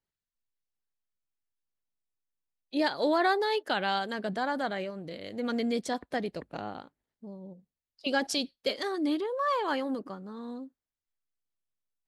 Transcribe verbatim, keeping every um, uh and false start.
いや、終わらないから、なんかダラダラ読んで、で、まあね、寝ちゃったりとか、うん、気が散って、あ、寝る前は読むかな。